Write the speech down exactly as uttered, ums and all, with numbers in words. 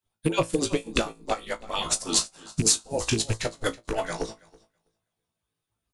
Enough has been done by your masters, and sport is becoming a broil.